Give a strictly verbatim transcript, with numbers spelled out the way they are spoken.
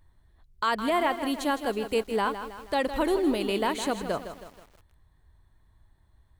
आदल्या रात्रीच्या कवितेतला तडफडून मेलेला शब्द.